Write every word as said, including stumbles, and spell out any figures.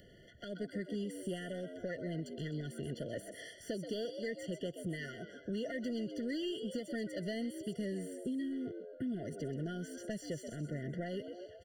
Albuquerque, Seattle, Portland, and Los Angeles. So get your tickets now. We are doing three different events because, you know, I'm always doing the most. That's just on brand, right?